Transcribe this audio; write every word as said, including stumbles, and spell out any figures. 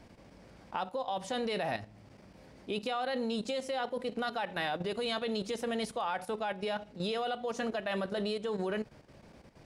आपको ऑप्शन दे रहा है, ये क्या हो रहा है, नीचे से आपको कितना काटना है। अब देखो यहाँ पे नीचे से मैंने इसको आठ सौ काट दिया, ये वाला पोर्शन कटा है, मतलब ये जो वुडन